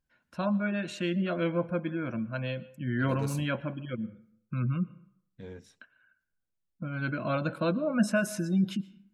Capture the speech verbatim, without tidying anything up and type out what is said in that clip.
Tam böyle şeyini ya yapabiliyorum, hani, yorumunu Aradasın. yapabiliyorum. Hı hı. Evet. Öyle bir arada kalabiliyorum ama mesela sizinki